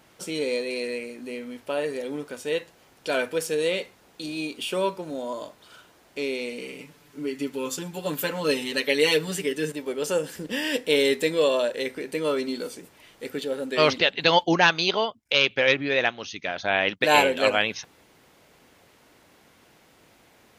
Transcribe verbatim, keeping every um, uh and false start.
Sí, de, de, de, de mis padres, de algunos cassettes. Claro, después C D. Y yo como... Eh, tipo, soy un poco enfermo de la calidad de música y todo ese tipo de cosas. eh, tengo, eh, tengo vinilo, sí. Escucho bastante vinilo. Hostia, tengo un amigo, eh, pero él vive de la música. O sea, él, claro, él claro. organiza.